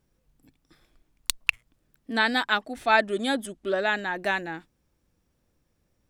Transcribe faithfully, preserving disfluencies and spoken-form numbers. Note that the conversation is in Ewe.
Nana Akufo-Addo nye dukplɔla na Ghana.